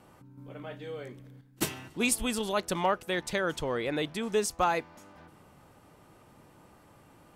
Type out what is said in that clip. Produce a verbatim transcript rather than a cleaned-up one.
What am I doing? Least weasels like to mark their territory, and they do this by...